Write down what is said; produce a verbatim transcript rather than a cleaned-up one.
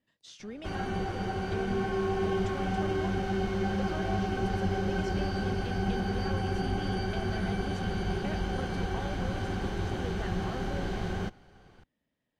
Streaming in twenty twenty-one, the Kardashians is the biggest family in, in, in reality T V, and they're in Disney. What do all roads lead to? Is that Marvel?